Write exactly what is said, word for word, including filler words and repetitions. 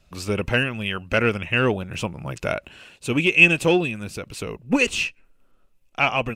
that apparently are better than heroin or something like that. So we get Anatoly in this episode, which I'll bring